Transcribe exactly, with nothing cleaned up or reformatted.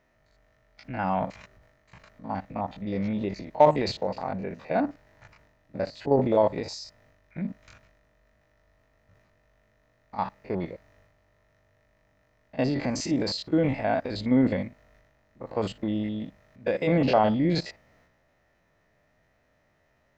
Now, might not be immediately obvious what I did here, but it will be obvious. Hmm? Ah, here we go. As you can see, the spoon here is moving because we, the image I used